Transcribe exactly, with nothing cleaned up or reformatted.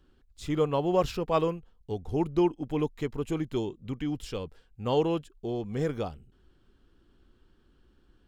ছিল নববর্ষ পালন ও ঘৌড়দৌড় উপলক্ষে প্রচলিত দুটি উৎসব নওরোজ ও মেহেরগান